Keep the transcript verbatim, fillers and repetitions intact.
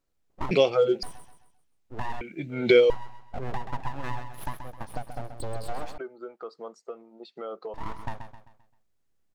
Oder halt in der schlimm sind, dass man es dann nicht mehr dort